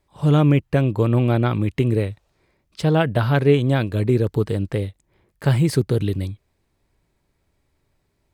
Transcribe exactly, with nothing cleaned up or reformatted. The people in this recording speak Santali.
ᱦᱚᱞᱟ ᱢᱤᱫᱴᱟᱝ ᱜᱚᱱᱚᱝᱼᱟᱱᱟᱜ ᱢᱤᱴᱤᱝ ᱨᱮ ᱪᱟᱞᱟᱜ ᱰᱟᱦᱟᱨ ᱨᱮ ᱤᱧᱟᱹᱜ ᱜᱟᱹᱰᱤ ᱨᱟᱹᱯᱩᱫ ᱮᱱᱛᱮ ᱠᱟᱺᱦᱤᱥ ᱩᱛᱟᱹᱨ ᱞᱤᱱᱟᱹᱧ ᱾